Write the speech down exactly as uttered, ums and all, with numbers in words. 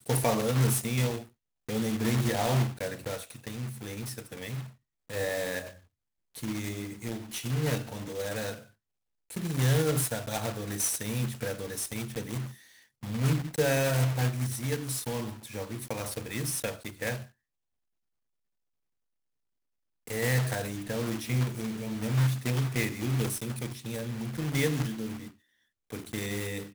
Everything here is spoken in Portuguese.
ficou falando, assim, eu, eu lembrei de algo, cara, que eu acho que tem influência também, é, que eu tinha quando eu era criança, barra adolescente, pré-adolescente ali, muita paralisia do sono. Tu já ouviu falar sobre isso? Sabe o que que é? É, cara, então eu tinha, eu, eu lembro de ter um período assim que eu tinha muito medo de dormir, porque